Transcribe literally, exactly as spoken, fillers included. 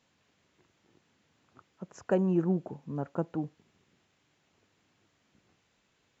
отскани руку наркоту